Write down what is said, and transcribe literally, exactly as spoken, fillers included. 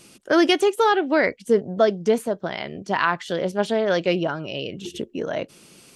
like it takes a lot of work to like discipline to actually, especially at like a young age, to be like,